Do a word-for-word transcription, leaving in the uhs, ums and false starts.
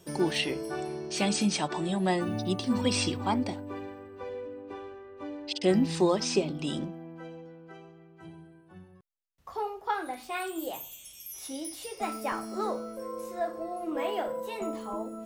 故事，相信小朋友们一定会喜欢的。神佛显灵。空旷的山野，崎岖的小路，似乎没有尽头。